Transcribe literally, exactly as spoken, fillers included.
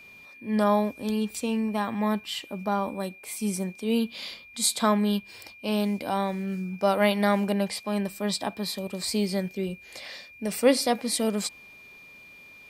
know anything that much about like season three, just tell me. And um but right now I'm gonna explain the first episode of season three. The first episode of